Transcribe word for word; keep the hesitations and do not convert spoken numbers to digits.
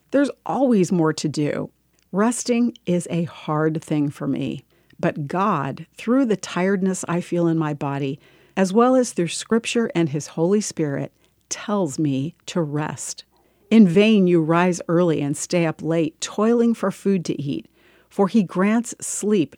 There's always more to do. Resting is a hard thing for me. But God, through the tiredness I feel in my body, as well as through Scripture and His Holy Spirit, tells me to rest. In vain you rise early and stay up late, toiling for food to eat, for He grants sleep